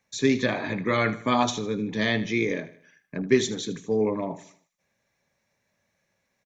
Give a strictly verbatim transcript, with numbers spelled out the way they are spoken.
CETA had grown faster than Tangier, and business had fallen off.